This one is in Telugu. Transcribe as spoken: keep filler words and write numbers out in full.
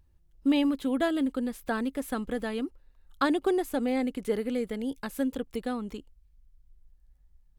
మేము చూడాలనుకున్న స్థానిక సంప్రదాయం అనుకున్న సమయానికి జరగలేదని అసంతృప్తిగా ఉంది.